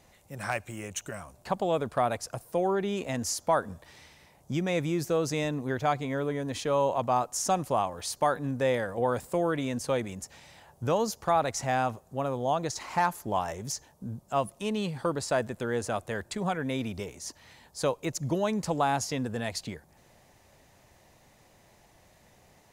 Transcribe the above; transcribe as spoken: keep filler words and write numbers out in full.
in high pH ground. A couple other products, Authority and Spartan. You may have used those in, we were talking earlier in the show about sunflowers, Spartan there, or Authority in soybeans. Those products have one of the longest half-lives of any herbicide that there is out there, two hundred eighty days. So it's going to last into the next year.